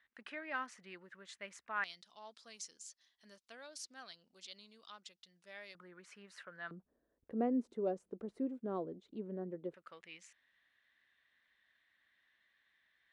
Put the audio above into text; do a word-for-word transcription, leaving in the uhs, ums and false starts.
the curiosity with which they spy into all places, and the thorough smelling which any new object invariably receives from them, commends to us the pursuit of knowledge even under difficulties.